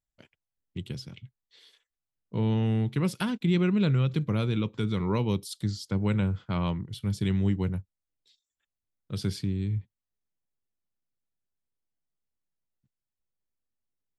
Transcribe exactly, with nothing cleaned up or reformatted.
Bueno, ni qué hacerle. Oh, ¿qué más? Ah, quería verme la nueva temporada de Love, Death and Robots, que está buena. Um, es una serie muy buena. No sé si...